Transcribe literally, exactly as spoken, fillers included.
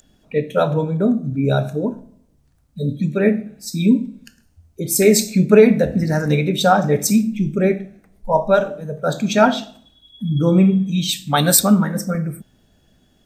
tetrabromidone B R four, and cuprate C U. It says cuprate, that means it has a negative charge. Let's see, cuprate copper with a plus two charge, and bromine each minus one, minus one into four.